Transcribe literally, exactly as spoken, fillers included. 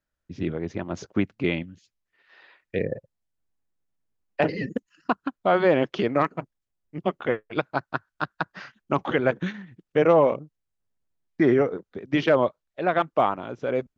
che si chiama Squid Games. Eh, eh, va bene, ok, no, no, non quella, non quella, però sì, io- diciamo, è la campana, sarebbe